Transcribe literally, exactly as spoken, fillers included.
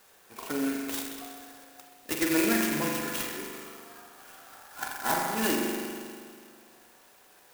And like in the next month or two, I'm really